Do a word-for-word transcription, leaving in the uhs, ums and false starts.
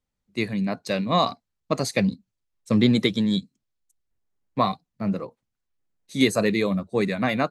っていう風になっちゃうのは、まあ確かに、その倫理的に、まあ、なんだろう、卑下されるような行為ではないな